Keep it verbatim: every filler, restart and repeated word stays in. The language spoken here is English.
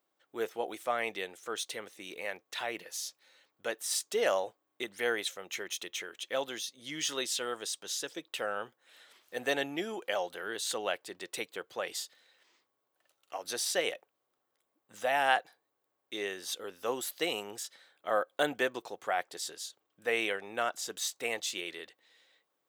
with what we find in First Timothy and Titus. But still, it varies from church to church. Elders usually serve a specific term, and then a new elder is selected to take their place. I'll just say it. That is, or those things are unbiblical practices. They are not substantiated